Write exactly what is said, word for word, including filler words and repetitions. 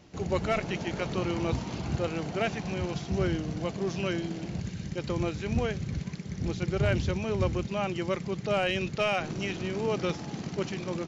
Кубок Арктики, который у нас даже в график мы его свой, в окружной, это у нас зимой. Мы собираемся мы, Лабытнанги, Воркута, Инта, Нижний Одес, очень много.